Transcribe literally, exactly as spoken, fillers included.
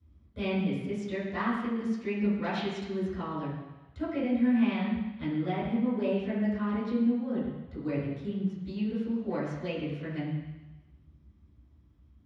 Then his sister fastened the string of rushes to his collar, took it in her hand, and led him away from the cottage in the wood to where the king's beautiful horse waited for him.